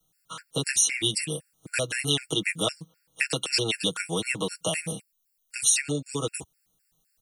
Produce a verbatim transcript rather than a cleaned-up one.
Это сведения, заданные прибегам, которые ни для кого не было тайны. Всему городу